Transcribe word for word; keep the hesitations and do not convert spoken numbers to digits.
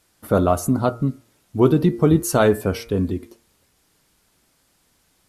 verlassen hatten, wurde die Polizei verständigt.